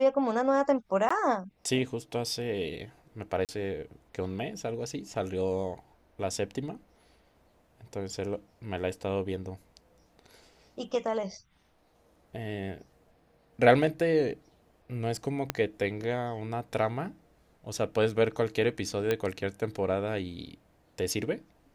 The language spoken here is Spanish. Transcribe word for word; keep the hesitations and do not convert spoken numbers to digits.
había como una nueva temporada. Sí, justo hace, me parece que un mes, algo así, salió la séptima. Entonces lo- me la he estado viendo. ¿Y qué tal es? Eh, realmente no es como que tenga una trama. O sea, puedes ver cualquier episodio de cualquier temporada y te sirve.